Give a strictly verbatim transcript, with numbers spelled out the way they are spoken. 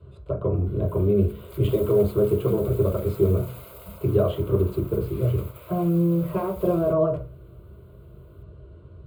v takom nejakom mini myšlienkovom svete, čo bolo pre teba také silné z tých ďalších produkcií, ktoré si zažil? Um, charakterové role.